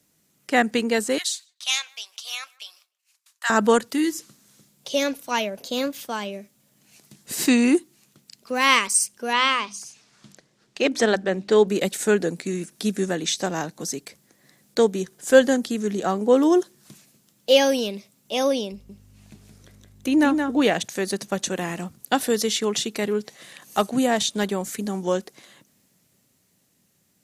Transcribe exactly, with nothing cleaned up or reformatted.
Kempingezés. Camping, camping. Tábortűz. Campfire, campfire. Fű. Grass, grass. Képzeletben Toby egy földön kívülvel is találkozik. Toby, földön kívüli angolul? Alien, alien. Tina, Tina gulyást főzött vacsorára. A főzés jól sikerült, a gulyás nagyon finom volt,